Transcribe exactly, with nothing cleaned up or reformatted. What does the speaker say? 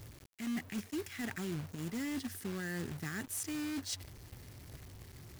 And I think had I waited for that stage,